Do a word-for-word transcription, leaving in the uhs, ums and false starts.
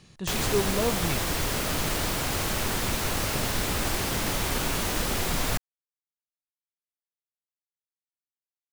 Does she still love me?